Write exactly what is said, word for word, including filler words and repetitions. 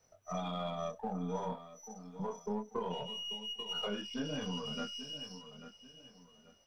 あ今後もっともっと返してないものになってないものになってないものになって